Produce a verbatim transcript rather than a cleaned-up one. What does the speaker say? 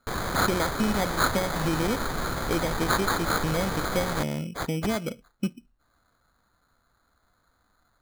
que la fille a du faire violée et d'empêcher ses criminels de faire euh, son job.